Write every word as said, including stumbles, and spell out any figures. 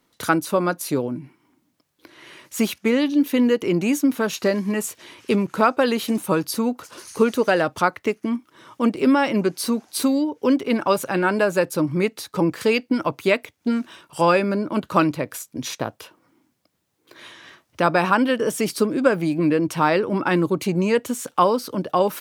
Transformation. Sich bilden findet in diesem Verständnis im körperlichen Vollzug kultureller Praktiken und immer in Bezug zu und in Auseinandersetzung mit konkreten Objekten, Räumen und Kontexten statt. Dabei handelt es sich zum überwiegenden Teil um ein routiniertes Aus- und Auf